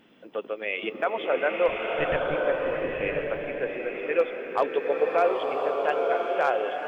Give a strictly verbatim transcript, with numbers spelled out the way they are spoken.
Santo Tomé. Y estamos hablando de taxistas y bicisteros, taxistas y bicisteros autoconvocados que ya están cansados